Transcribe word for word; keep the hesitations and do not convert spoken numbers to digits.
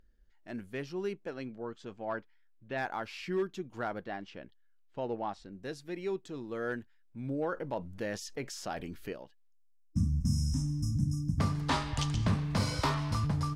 and visually appealing works of art that are sure to grab attention. Follow us in this video to learn more about this exciting field.